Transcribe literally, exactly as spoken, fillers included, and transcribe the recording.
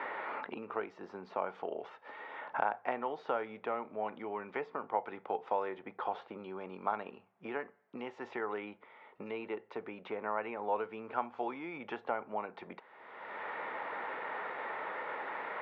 increases and so forth. Uh, and also, you don't want your investment property portfolio to be costing you any money. You don't necessarily need it to be generating a lot of income for you. You just don't want it to be